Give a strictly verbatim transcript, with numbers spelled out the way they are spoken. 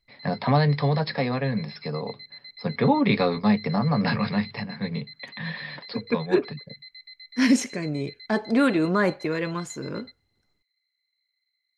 なんかたまに友達から言われるんですけど、その料理がうまいって何なんだろうな、みたいな風に、ちょっと思ってて。確かに。あ、料理うまいって言われます？